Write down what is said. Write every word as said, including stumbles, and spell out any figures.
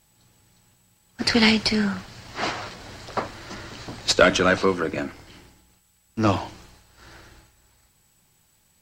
What will I do? Start your life over again. No.